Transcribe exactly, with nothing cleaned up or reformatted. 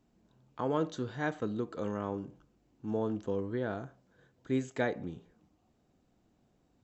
I want to Have A Look around Monrovia. Please guide me.